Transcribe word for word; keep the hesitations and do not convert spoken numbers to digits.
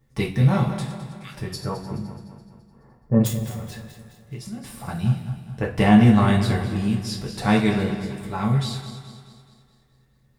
Take them out, muttered Spellpool. Then she thought, isn't it funny that dandelions are weeds, but tiger lilies are flowers?